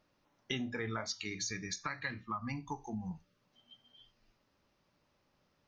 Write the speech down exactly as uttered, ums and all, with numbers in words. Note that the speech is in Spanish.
entre las que se destaca el flamenco común.